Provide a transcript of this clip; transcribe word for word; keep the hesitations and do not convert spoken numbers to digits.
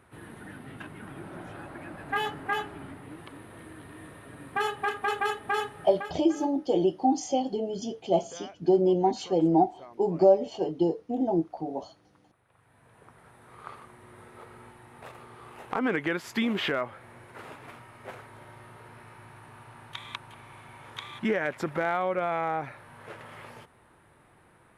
Elle présente les concerts de musique classique donnés mensuellement au golf de Hulencourt. I'm gonna get a steam show. Yeah, it's about uh